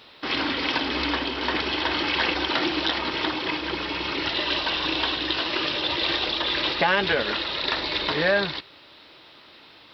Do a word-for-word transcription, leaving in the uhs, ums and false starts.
Gander. Yeah.